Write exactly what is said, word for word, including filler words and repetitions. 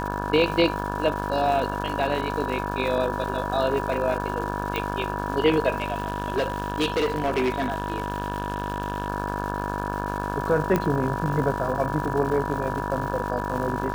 देख देख मतलब अपने दादाजी को देख के और मतलब और भी परिवार के लोगों को देख के मुझे भी करने का मतलब एक तरह से मोटिवेशन आती है। तो करते क्यों नहीं ये बताओ? आप भी तो बोल रहे हो कि मैं भी कम कर पाता हूँ, मैं भी